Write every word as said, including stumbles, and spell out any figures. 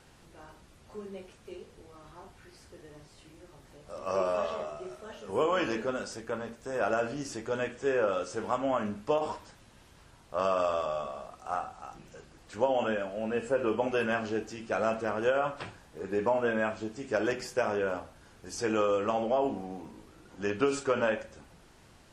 bah, connecté au hara plus que de la suivre en fait. Euh, des fois, je, des fois, je oui, oui, c'est connecté à la vie, c'est connecté, euh, c'est vraiment une porte. Euh, à, à, tu vois, on est, on est fait de bandes énergétiques à l'intérieur et des bandes énergétiques à l'extérieur. Et c'est le, l'endroit où les deux se connectent.